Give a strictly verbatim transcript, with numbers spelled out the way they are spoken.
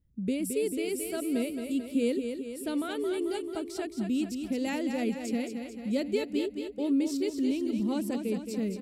बेसी देश सब में ई खेल समान लिंगक पक्षक बीच खेलायल जाइत छै, यद्यपि ओ मिश्रित लिंग भऽ सकैत छै।